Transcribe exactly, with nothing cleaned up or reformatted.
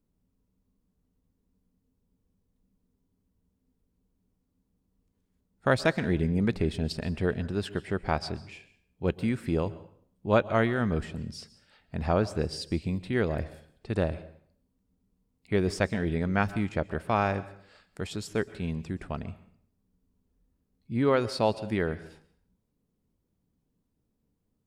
For our second reading, the invitation is to enter into the scripture passage. What do you feel? What are your emotions? And how is this speaking to your life today? Hear the second reading of Matthew chapter five, verses thirteen through twenty. You are the salt of the earth.